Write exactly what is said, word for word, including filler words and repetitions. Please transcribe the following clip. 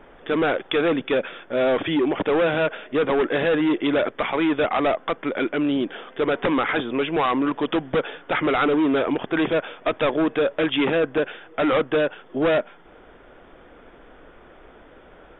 كما كذلك في محتواها يدعو الأهالي إلى التحريض على قتل الأمنيين، كما تم حجز مجموعة من الكتب تحمل عناوين مختلفة: الطاغوت، الجهاد، العدة و